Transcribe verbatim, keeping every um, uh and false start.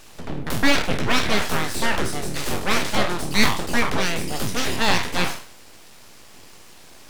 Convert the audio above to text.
services to direct